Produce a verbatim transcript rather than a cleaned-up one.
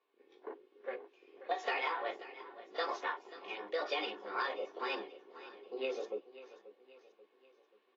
Let's start out with double stops. And Bill Jennings, in a lot of his playing, he uses the